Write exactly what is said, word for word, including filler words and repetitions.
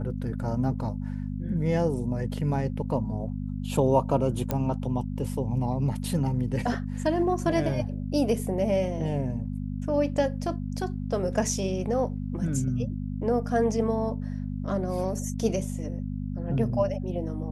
るというか、なんか、うん。宮津の駅前とかも昭和から時間が止まってそうな街並みで、あ、それもそれでえいいですえ、ね。ええ、そういったちょ、ちょっと昔のう街ん、の感じも、あの、好きです。あの、旅行うん、で見るのも。